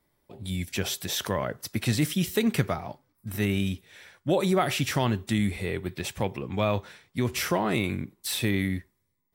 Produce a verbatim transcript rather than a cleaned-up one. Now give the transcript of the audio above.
you've just described. Because if you think about the, what are you actually trying to do here with this problem? Well, you're trying to